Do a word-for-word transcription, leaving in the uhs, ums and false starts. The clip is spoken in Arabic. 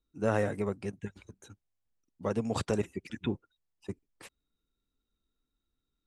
ده هيعجبك جدا جدا. وبعدين مختلف فكرته. فك...